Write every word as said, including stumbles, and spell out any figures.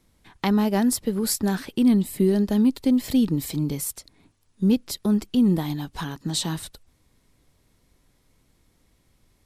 einmal ganz bewusst nach innen führen, damit du den Frieden findest, mit und in deiner Partnerschaft.